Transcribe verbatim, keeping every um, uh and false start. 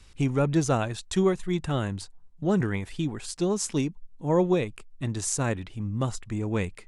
He rubbed his eyes two or three times, wondering if he were still asleep or awake, and decided he must be awake.